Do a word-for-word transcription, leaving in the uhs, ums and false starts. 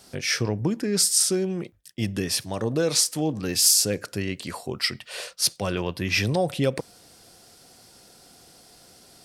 що робити з цим. І десь мародерство, десь секти, які хочуть спалювати жінок. Я